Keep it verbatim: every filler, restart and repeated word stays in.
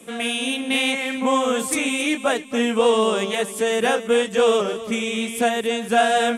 मीने मुसीबत वो यसरब जो थी सरज़मीं